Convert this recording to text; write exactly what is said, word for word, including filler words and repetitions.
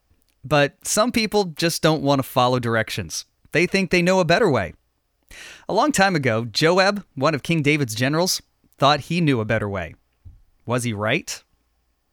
But some people just don't want to follow directions. They think they know a better way. A long time ago, Joab, one of King David's generals, thought he knew a better way. Was he right?